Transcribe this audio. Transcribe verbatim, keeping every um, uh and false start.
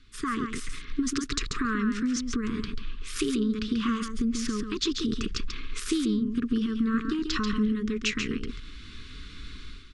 Ceyx must look to crime for his bread, seeing that he has been so educated, seeing that we have not yet taught him another trade.